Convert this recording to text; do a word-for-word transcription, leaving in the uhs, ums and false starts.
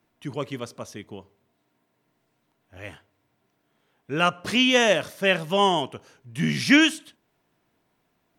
tu crois qu'il va se passer quoi? Rien. La prière fervente du juste